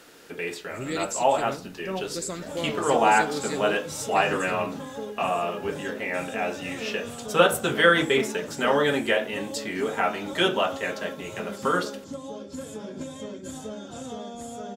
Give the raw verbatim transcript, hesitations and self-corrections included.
the bass drum, and that's all it has to do. Just keep it relaxed and let it slide around uh, with your hand as you shift. So that's the very basics. Now we're going to get into having good left hand technique, and the first